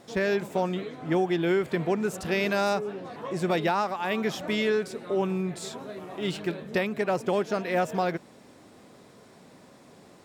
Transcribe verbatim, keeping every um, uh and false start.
Schild von Jogi Löw, dem Bundestrainer, ist über Jahre eingespielt und ich denke, dass Deutschland erstmal